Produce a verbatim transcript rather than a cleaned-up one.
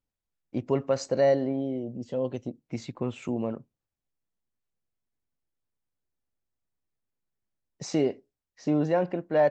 I polpastrelli, diciamo che ti, ti si consumano. Sì, si usi anche il